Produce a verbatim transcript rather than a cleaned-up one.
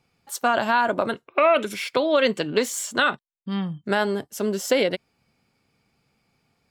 för det här och bara, men åh, du förstår inte, lyssna. Mm. Men som du säger, det